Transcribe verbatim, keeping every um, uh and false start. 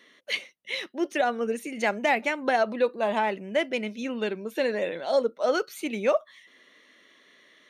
Bu travmaları sileceğim derken bayağı bloklar hâlinde benim yıllarımı, senelerimi alıp alıp siliyor.